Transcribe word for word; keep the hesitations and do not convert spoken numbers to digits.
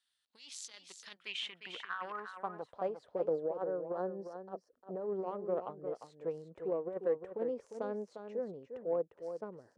We said the country should be ours from the place where the water runs up no longer on this stream to a river twenty suns' journey toward the summer.